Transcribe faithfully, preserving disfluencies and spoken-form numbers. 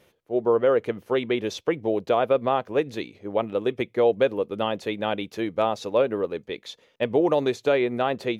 Former American three-metre springboard diver Mark Lindsay, who won an Olympic gold medal at the nineteen ninety-two Barcelona Olympics, and born on this day in nineteen